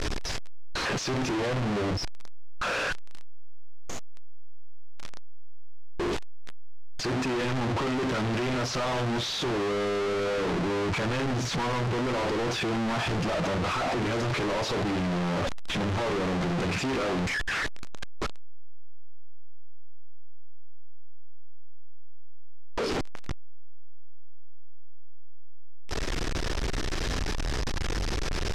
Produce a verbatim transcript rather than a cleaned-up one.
ست ايام ست ايام وكل تمرينة ساعة ونص وكمان تتمرن كل العضلات في يوم واحد. لا ده حق جهازك العصبي منهار يا راجل، ده كتير قوي.